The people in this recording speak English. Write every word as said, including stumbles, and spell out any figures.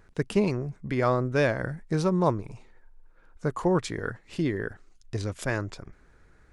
The king, beyond there, is a mummy. The courtier, here, is a phantom.